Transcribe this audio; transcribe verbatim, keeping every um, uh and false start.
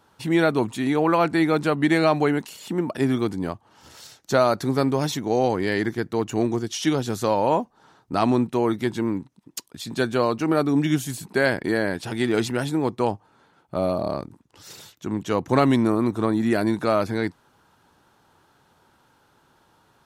힘이라도 없지. 이거 올라갈 때 이거 저 미래가 안 보이면 힘이 많이 들거든요. 자, 등산도 하시고, 예, 이렇게 또 좋은 곳에 취직하셔서 남은 또 이렇게 좀 진짜 저 좀이라도 움직일 수 있을 때, 예, 자기 일 열심히 하시는 것도 어, 좀 저 보람 있는 그런 일이 아닐까 생각이.